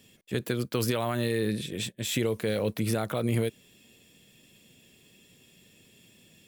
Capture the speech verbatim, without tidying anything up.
Čiže to vzdelávanie je široké od tých základných vecí